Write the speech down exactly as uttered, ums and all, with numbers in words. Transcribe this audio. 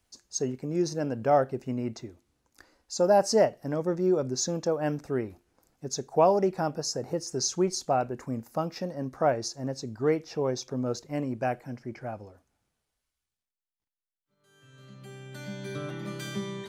so you can use it in the dark if you need to. So that's it, an overview of the Suunto M three. It's a quality compass that hits the sweet spot between function and price, and it's a great choice for most any backcountry traveler.